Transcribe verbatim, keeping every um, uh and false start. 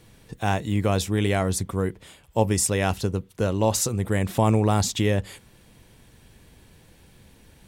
uh, you guys really are as a group, obviously after the, the loss in the grand final last year.